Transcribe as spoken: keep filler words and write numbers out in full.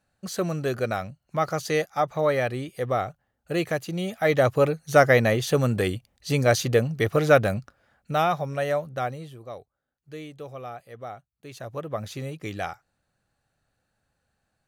सोमोन्दो गोनां माखासे आबहावायारि एबा रैखाथिनि आयदाफोर जागायनाय सोमोन्दै जिंगा सिदों बेफोर जादों - ना हमनायाव दानि जुगाव दै दहला एबा दैसाफोर बांसिनै गैला।